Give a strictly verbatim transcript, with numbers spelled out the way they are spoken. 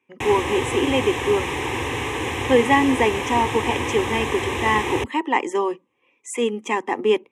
của nghệ sĩ Lê Việt Cường. Thời gian dành cho cuộc hẹn chiều nay của chúng ta cũng khép lại rồi. Xin chào tạm biệt